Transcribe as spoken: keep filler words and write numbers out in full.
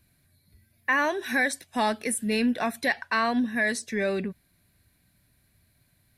Elmhurst Park is named after Elmhurst Road.